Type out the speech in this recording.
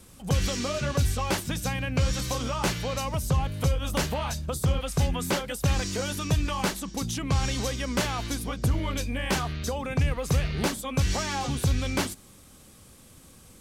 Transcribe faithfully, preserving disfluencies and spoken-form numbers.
Was a murder inside, this ain't a nerd just for life. What are aside, third is the fight, a service for the circus that occurs in the night. So put your money where your mouth is, we're doing it now. Golden era's let loose on the prowl, loosen the noose.